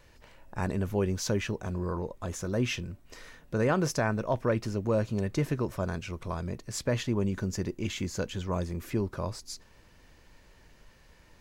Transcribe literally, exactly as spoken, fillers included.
and in avoiding social and rural isolation. But they understand that operators are working in a difficult financial climate, especially when you consider issues such as rising fuel costs.